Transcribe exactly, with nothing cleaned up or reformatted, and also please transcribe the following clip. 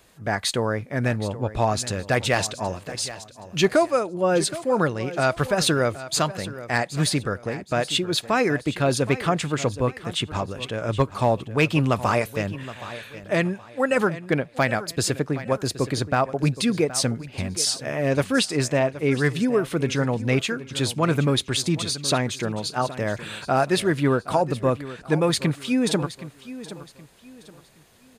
backstory, and then we'll, we'll pause to digest all of this. Jakova was formerly a professor of something at U C Berkeley, but she was fired because of a controversial book that she published, a book called Waking Leviathan. And we're never going to find out specifically what this book is about, but we do get some hints. Uh, the first is that a reviewer for the journal Nature, which is one of the most prestigious science journals out there, uh, this reviewer called the book the most confused and